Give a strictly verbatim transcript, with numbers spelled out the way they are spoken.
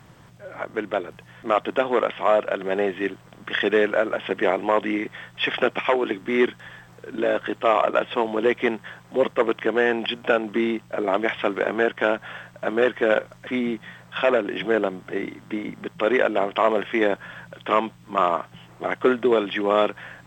بالبلد. مع تدهور أسعار المنازل بخلال الأسابيع الماضية شفنا تحول كبير لقطاع الأسهم، ولكن مرتبط كمان جدا باللي عم يحصل بأمريكا. أمريكا في خلل إجمالا بالطريقة اللي عم يتعامل فيها ترامب مع مع كل دول الجوار.